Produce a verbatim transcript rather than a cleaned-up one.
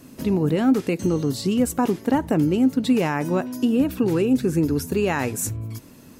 aprimorando tecnologias para o tratamento de água e efluentes industriais.